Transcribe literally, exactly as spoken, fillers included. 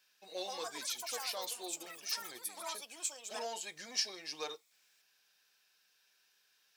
olmadığı için, çok, çok şanslı olduğunu düşünmediğim için bronz ve gümüş oyuncuların